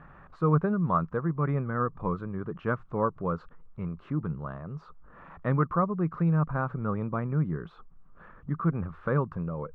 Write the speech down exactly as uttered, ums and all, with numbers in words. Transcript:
So within a month, everybody in Mariposa knew that Jeff Thorpe was in Cuban lands and would probably clean up half a million by New Year's. You couldn't have failed to know it.